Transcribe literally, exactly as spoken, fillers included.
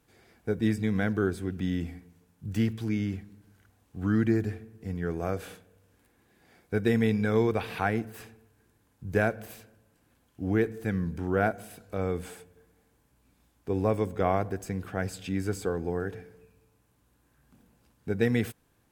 that these new members would be deeply rooted in your love, that they may know the height, depth, width, and breadth of the love of God that's in Christ Jesus our Lord, that they may